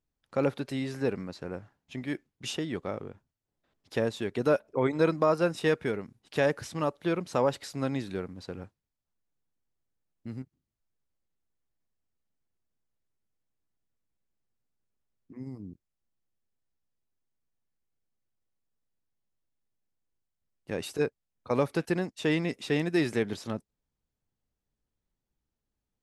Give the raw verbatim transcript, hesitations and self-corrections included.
Call of Duty'yi izlerim mesela. Çünkü bir şey yok abi. Hikayesi yok. Ya da oyunların bazen şey yapıyorum. Hikaye kısmını atlıyorum. Savaş kısımlarını izliyorum mesela. Hı hı. Hmm. Ya işte Call of Duty'nin şeyini şeyini de izleyebilirsin.